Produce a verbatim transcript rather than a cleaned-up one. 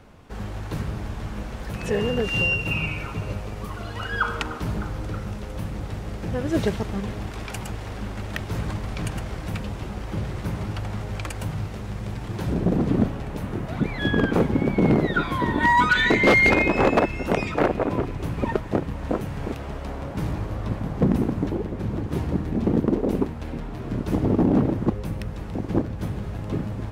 Kayaknya betul. Kenapa secepatan?